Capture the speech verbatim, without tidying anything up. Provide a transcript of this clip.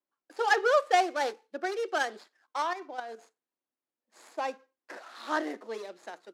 So I will say, like, the Brady Bunch, I was psychotically obsessed with